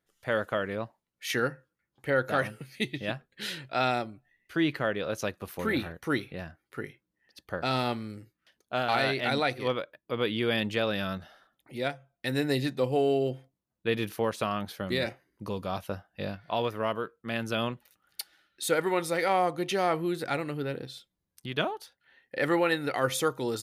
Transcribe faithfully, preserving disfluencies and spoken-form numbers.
Pericardial. Sure. Pericardial. Yeah. um, Precardial. That's like before pre, your heart. Pre. Yeah. Pre. It's per. Um, uh, I, I like it. What about, what about Evangelion? Yeah. And then they did the whole... They did four songs from yeah. Golgotha. Yeah. All with Robert Manzone. So everyone's like, oh, good job. Who's... I don't know who that is. You don't? Everyone in the, our circle is